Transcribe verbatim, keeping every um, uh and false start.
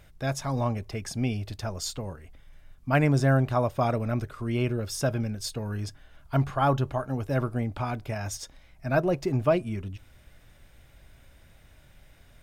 That's how long it takes me to tell a story. My name is Aaron Califato, and I'm the creator of seven minute Stories. I'm proud to partner with Evergreen Podcasts, and I'd like to invite you to